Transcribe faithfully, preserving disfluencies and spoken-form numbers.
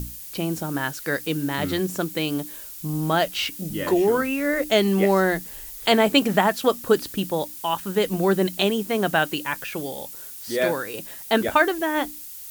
Chainsaw Massacre imagined mm. something much yeah, gorier sure. and yes. more... And I think that's what puts people off of it more than anything about the actual story. Yeah. And yeah. part of that